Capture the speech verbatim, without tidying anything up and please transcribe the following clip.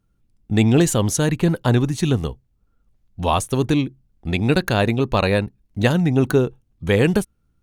നിങ്ങളെ സംസാരിക്കാൻ അനുവദിച്ചില്ലെന്നോ? വാസ്തവത്തിൽ, നിങ്ങടെ കാര്യങ്ങൾ പറയാൻ ഞാൻ നിങ്ങൾക്ക് വേണ്ട